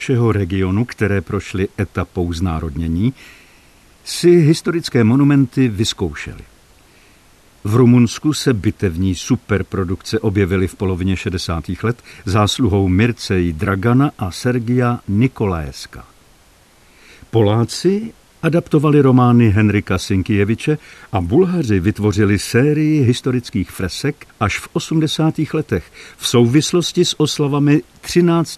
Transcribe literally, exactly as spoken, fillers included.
všeho regionu, které prošly etapou znárodnění, si historické monumenty vyzkoušely. V Rumunsku se bitevní superprodukce objevily v polovině šedesátých let zásluhou Mirceji Dragana a Sergia Nikolajeska. Poláci adaptovali romány Henrika Sienkiewicze a Bulhaři vytvořili sérii historických fresek až v osmdesátých letech v souvislosti s oslavami